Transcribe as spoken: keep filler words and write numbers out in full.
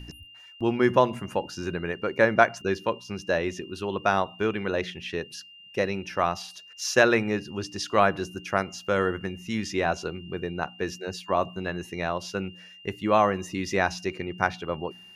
we'll move on from Foxes in a minute, but going back to those Foxtons days, it was all about building relationships, getting trust. Selling is, was described as the transfer of enthusiasm within that business rather than anything else. And if you are enthusiastic and you're passionate about what